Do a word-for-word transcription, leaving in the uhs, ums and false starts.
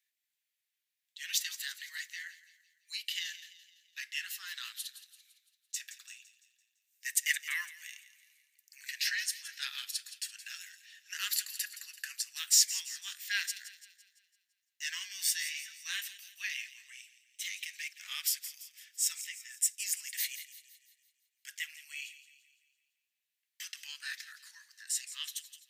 Do you understand what's happening right there? We can identify an obstacle, typically, that's in our way, and we can transplant that obstacle to another, and the obstacle typically becomes a lot smaller, a lot faster, in almost a laughable way, where we take and make the obstacle something that's easily defeated. But then when we put the ball back in our court with that same obstacle,